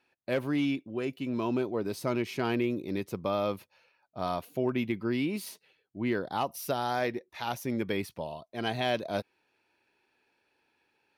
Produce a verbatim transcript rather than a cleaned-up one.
every waking moment where the sun is shining and it's above uh, forty degrees, we are outside passing the baseball. And I had a